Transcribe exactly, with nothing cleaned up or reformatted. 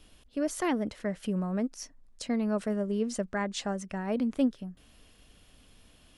He was silent for a few moments, turning over the leaves of Bradshaw's guide and thinking.